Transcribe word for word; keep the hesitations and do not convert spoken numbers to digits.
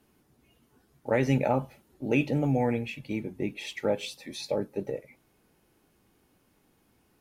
Rising up late in the morning, she gave a big stretch to start the day.